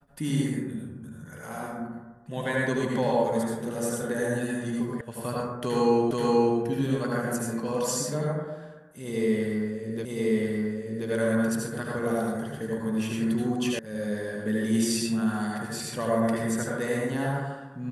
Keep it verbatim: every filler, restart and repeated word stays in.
muovendomi poco rispetto alla Sardegna, dico che ho fatto più di una vacanza in Corsica e, e- ed è veramente spettacolare perché come dicevi tu c'è, è bellissima, che si trova anche in Sardegna,